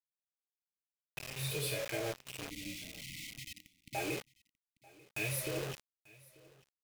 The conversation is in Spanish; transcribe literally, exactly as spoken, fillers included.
Esto se acaba, ¿vale? A esto